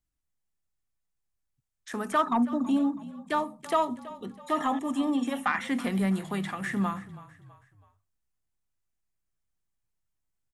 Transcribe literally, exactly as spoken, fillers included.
什么焦糖布丁、焦焦焦糖布丁那些法式甜点，你会尝试吗？